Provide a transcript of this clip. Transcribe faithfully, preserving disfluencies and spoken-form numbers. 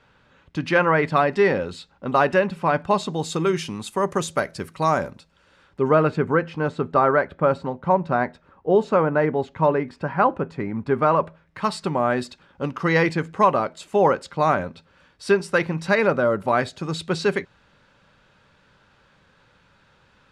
to generate ideas and identify possible solutions for a prospective client. The relative richness of direct personal contact also enables colleagues to help a team develop customized and creative products for its client, since they can tailor their advice to the specific